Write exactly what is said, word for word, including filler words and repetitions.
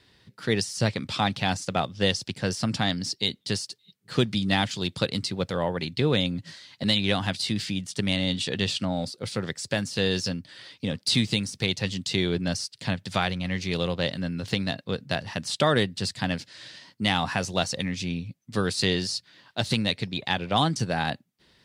create a second podcast about this, because sometimes it just could be naturally put into what they're already doing, and then you don't have two feeds to manage additional sort of expenses and, you know, two things to pay attention to, and thus kind of dividing energy a little bit. And then the thing that that had started just kind of now has less energy versus a thing that could be added on to that